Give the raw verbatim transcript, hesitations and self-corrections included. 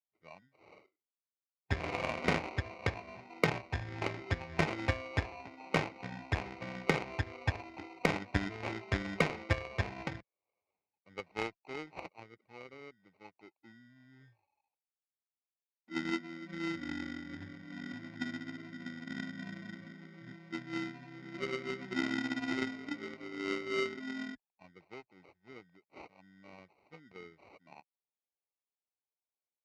On the vocals, good. On uh, singers, not.